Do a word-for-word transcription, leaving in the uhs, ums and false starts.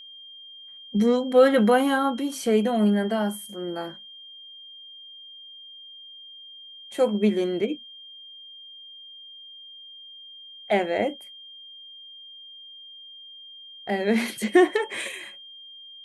Bu böyle bayağı bir şeyde oynadı aslında. Çok bilindik. Evet. Evet.